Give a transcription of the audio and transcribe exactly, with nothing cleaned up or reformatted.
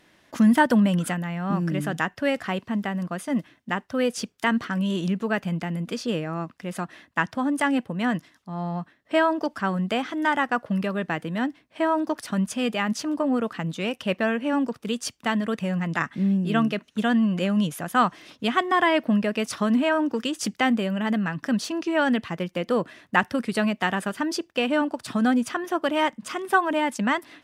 군사동맹이잖아요. 음. 그래서 나토에 가입한다는 것은 나토의 집단 방위의 일부가 된다는 뜻이에요. 그래서 나토 헌장에 보면 어, 회원국 가운데 한 나라가 공격을 받으면 회원국 전체에 대한 침공으로 간주해 개별 회원국들이 집단으로 대응한다. 음. 이런 게 이런 내용이 있어서 이 한 나라의 공격에 전 회원국이 집단 대응을 하는 만큼 신규 회원을 받을 때도 나토 규정에 따라서 서른 개 회원국 전원이 참석을 해야 찬성을 해야지만